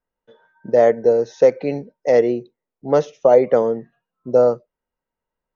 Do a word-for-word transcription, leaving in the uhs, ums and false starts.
that the second Eri must fight on the